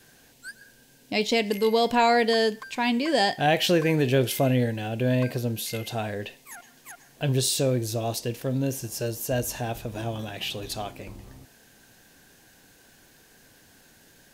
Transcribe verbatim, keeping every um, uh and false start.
You actually had the willpower to try and do that. I actually think the joke's funnier now doing it because I'm so tired. I'm just so exhausted from this. It says that's half of how I'm actually talking.